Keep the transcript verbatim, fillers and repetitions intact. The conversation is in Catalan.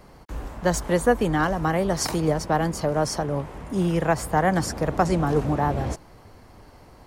Després de dinar, la mare i les filles varen seure al saló i hi restaren esquerpes i malhumorades.